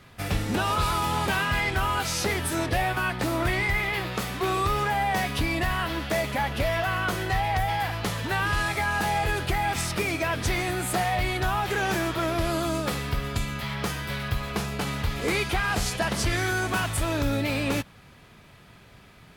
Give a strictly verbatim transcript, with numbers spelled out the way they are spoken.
脳内の質でまくりブレーキなんてかけらんねえ流れる景色が人生のグルーブ生かした週末に